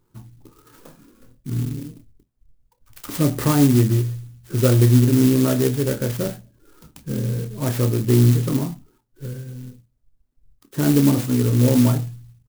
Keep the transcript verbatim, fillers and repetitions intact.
Prime diye bir özel indirim uygulanabilir arkadaşlar. E, aşağıda değindik ama e, kendi manasına göre normal